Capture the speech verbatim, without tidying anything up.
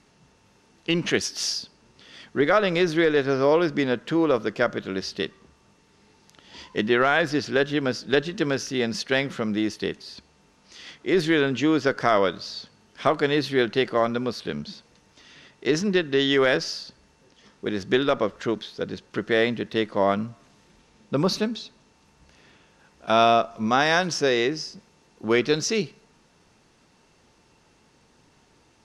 interests. Regarding Israel, it has always been a tool of the capitalist state. It derives its legitimacy and strength from these states. Israel and Jews are cowards. How can Israel take on the Muslims? Isn't it the U S, with its buildup of troops, that is preparing to take on the Muslims? Uh, my answer is, wait and see.